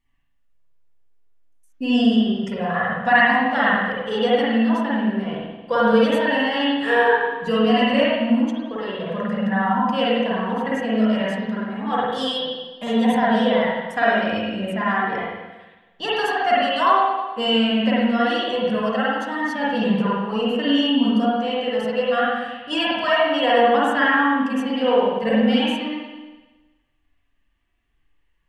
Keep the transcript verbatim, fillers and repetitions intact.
Sí, claro. Para contarte, ella terminó saliendo de ahí. Cuando ella salió de ahí, ¡ah! Yo me alegré mucho por ella, porque el trabajo que le estaban ofreciendo era súper mejor y ella sabía, sabe, en esa área. Y entonces terminó, eh, terminó ahí, entró otra muchacha que entró muy feliz, muy contenta, y no sé qué más. Y después, mira, no pasaron, qué sé yo, tres meses.